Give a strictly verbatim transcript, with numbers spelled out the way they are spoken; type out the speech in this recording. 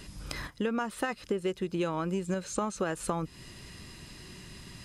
Le massacre des étudiants en mille neuf cent soixante.